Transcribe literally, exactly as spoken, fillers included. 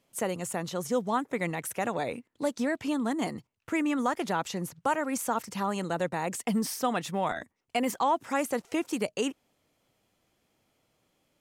Setting essentials you'll want for your next getaway, like European linen, premium luggage options, buttery soft Italian leather bags, and so much more. And is all priced at fifty to eighty